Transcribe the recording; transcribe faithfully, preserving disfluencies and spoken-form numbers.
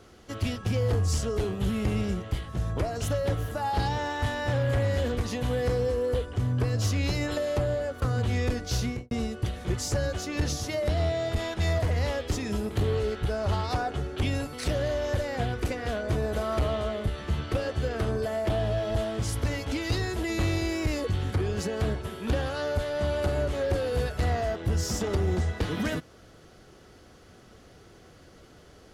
It gets so weak was the fire engine red that she left on your cheek. It's such a shame you had to break the heart you could have counted on. But the last thing you need is another episode.